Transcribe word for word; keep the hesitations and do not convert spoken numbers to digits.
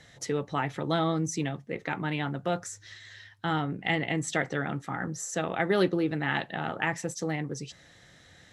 to apply for loans, you know, if they've got money on the books, um, and, and start their own farms. So I really believe in that. Uh, access to land was a